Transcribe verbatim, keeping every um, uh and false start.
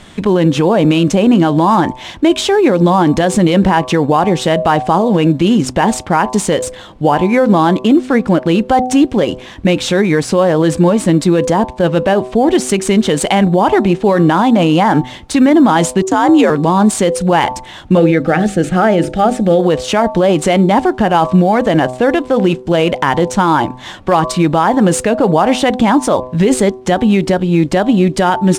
People enjoy maintaining a lawn. Make sure your lawn doesn't impact your watershed by following these best practices. Water your lawn infrequently but deeply. Make sure your soil is moistened to a depth of about four to six inches and water before nine a m to minimize the time your lawn sits wet. Mow your grass as high as possible with sharp blades and never cut off more than a third of the leaf blade at a time. Brought to you by the Muskoka Watershed Council. Visit w w w dot